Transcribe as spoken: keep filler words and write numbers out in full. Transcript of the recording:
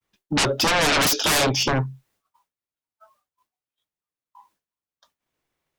But Timur restrained him.